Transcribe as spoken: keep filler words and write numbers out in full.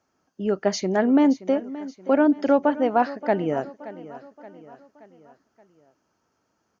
y ocasionalmente fueron tropas de baja calidad.